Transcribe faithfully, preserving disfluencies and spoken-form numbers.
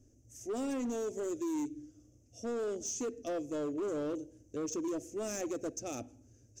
flying over the whole ship of the world, there shall be a flag at the top